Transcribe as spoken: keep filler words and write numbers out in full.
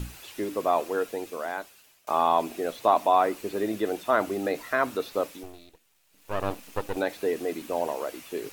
scoop about where things are at. Um, you know, stop by, because at any given time we may have the stuff you need, but the next day it may be gone already too.